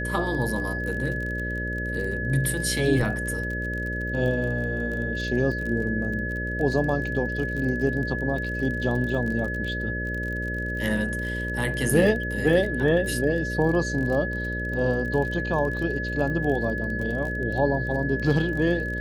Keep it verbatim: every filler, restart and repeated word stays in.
Tamam o zaman dedi. Ee, bütün şeyi yaktı. Ee, şeyi hatırlıyorum ben. O zamanki Dort'taki liderini tapınağa kilitleyip canlı canlı yakmıştı. Evet. Herkese ve e, ve ve ve sonrasında e, Dort'taki halkı etkilendi bu olaydan bayağı. Oha lan falan dediler ve